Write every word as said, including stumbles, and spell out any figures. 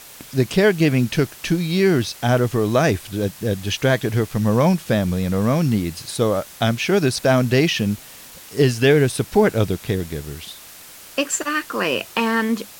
the caregiving took two years out of her life that, that distracted her from her own family and her own needs. So I'm sure this foundation is there to support other caregivers. Exactly. And